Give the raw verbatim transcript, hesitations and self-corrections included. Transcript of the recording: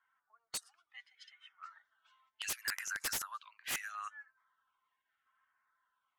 Und nun bitte ich dich mal. Jasmin hat gesagt, das dauert ungefähr